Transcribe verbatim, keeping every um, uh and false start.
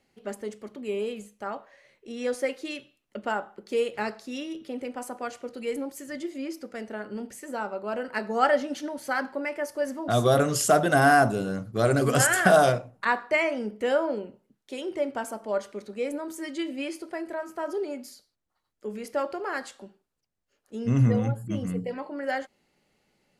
bastante português e tal. E eu sei que, pá, que aqui quem tem passaporte português não precisa de visto para entrar, não precisava. Agora, agora a gente não sabe como é que as coisas vão Agora ser. não sabe nada, né? Agora o negócio Mas tá. até então, quem tem passaporte português não precisa de visto para entrar nos Estados Unidos. O visto é automático. Então, Uhum, assim, você tem uhum. uma comunidade